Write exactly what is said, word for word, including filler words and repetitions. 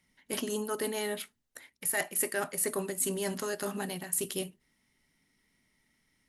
Es lindo tener esa- ese, co- ese convencimiento de todas maneras, así que